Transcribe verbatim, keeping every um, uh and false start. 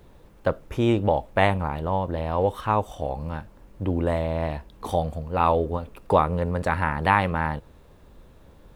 แต่พี่บอกแป้งหลายรอบแล้วว่าข้าวของอ่ะดูแลของของเรากว่าเงินมันจะหาได้มา